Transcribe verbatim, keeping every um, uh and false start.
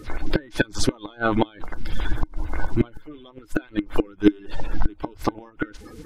patience as well. I have my my full understanding for the, the postal workers.